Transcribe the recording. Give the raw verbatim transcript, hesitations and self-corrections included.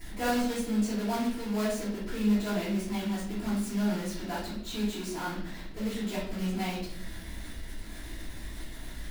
Go is listening to the wonderful voice of the prima donna whose name has become synonymous with that of Choo-Choo-san, the little Japanese maid.